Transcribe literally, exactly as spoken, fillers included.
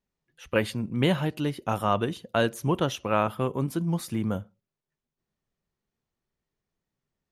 sprechen mehrheitlich Arabisch als Muttersprache und sind Muslime.